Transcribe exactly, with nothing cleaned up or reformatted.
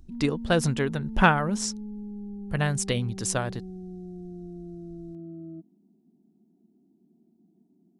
a deal pleasanter than Paris," pronounced Amy decided.